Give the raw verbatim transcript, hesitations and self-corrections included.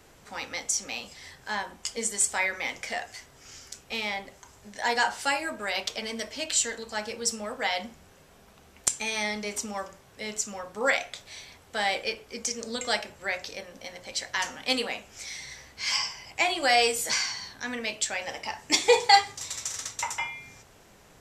appointment to me um, is this Fireman cup. And I got Fire Brick, and in the picture it looked like it was more red, and it's more it's more brick, but it, it didn't look like a brick in, in the picture. I don't know. Anyway, anyways, I'm going to make Troy another cup.